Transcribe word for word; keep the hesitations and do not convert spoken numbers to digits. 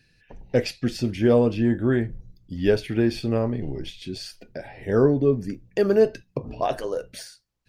Experts of geology agree. Yesterday's tsunami was just a herald of the imminent apocalypse.